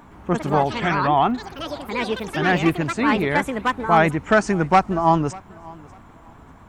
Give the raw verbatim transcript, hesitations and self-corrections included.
First of all, turn it on. And as you can see, and as you can see here, by depressing the button on the